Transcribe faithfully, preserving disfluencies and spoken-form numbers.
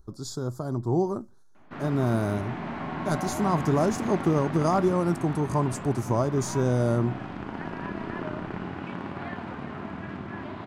Dat is uh, fijn om te horen. En uh, ja, het is vanavond te luisteren op de, op de radio en het komt ook gewoon op Spotify. Dus... Uh,